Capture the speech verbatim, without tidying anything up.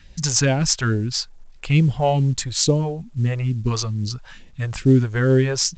disasters came home to so many bosoms, and through the various